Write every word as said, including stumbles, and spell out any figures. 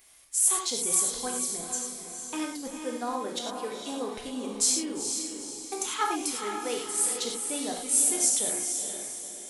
Such a disappointment, and with the knowledge of your ill opinion too, and having to relate such a thing of his sister.